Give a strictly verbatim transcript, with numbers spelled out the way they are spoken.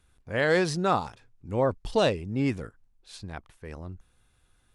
"There is not, nor play neither," snapped Phelan.